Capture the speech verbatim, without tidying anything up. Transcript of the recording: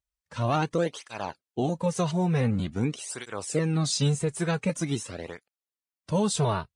川跡駅から大こそ方面に分岐する路線の新設が決議される。当初は